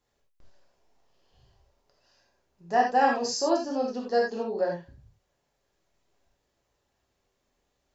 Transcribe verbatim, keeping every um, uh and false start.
Да, да, мы созданы друг для друга.